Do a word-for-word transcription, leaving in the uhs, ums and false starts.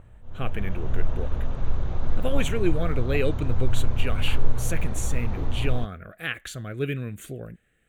hopping into a good book. I've always really wanted to lay open the books of Joshua, Second Samuel, John, or Acts on my living room floor and